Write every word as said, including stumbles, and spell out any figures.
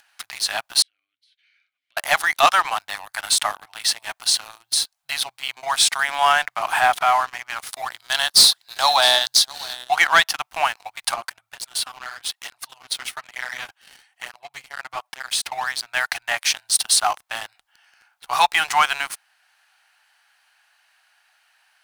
for these episodes. But every other Monday we're going to start releasing episodes. These will be more streamlined, about half hour, maybe to forty minutes, no ads. No ads. We'll get right to the point. We'll be talking to business owners, influencers from the area, and we'll be hearing about their stories and their connections to South Bend. So I hope you enjoy the new